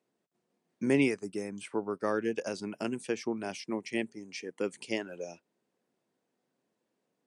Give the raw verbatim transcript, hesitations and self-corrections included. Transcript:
Many of the games were regarded as an unofficial national championship of Canada.